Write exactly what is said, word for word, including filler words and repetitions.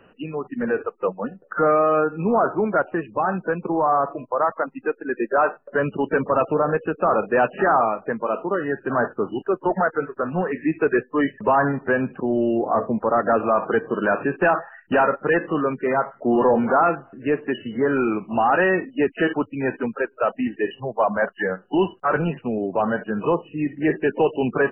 din ultimele săptămâni, că nu ajung acești bani pentru a cumpăra cantitățile de gaz pentru temperatura necesară. De aceea temperatură este mai scăzută, tocmai pentru că nu există destui bani pentru a cumpăra gaz la prețurile acestea, iar prețul încheiat cu Romgaz este și el mare, e cel puțin este un preț stabil, deci nu va merge în sus, dar nici nu va merge în jos și este tot un preț